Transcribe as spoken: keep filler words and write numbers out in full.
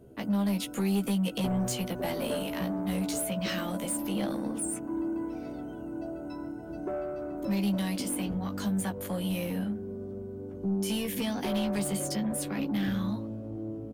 Acknowledge breathing into the belly and noticing how this feels. Really noticing what comes up for you. Do you feel any resistance right now?